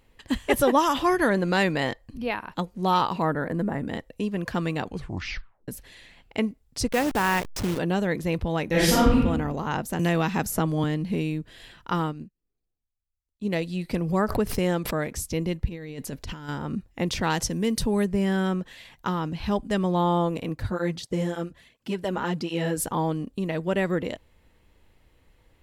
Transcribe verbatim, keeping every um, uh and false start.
It's a lot harder in the moment. Yeah. A lot harder in the moment, even coming up with words. And to go back to another example, like there's some people in our lives. I know I have someone who, um, you know, you can work with them for extended periods of time and try to mentor them, um, help them along, encourage them, give them ideas on, you know, whatever it is.